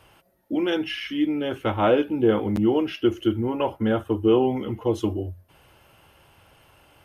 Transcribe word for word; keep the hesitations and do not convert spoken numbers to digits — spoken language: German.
Unentschiedene Verhalten der Union stiftet nur noch mehr Verwirrung im Kosovo.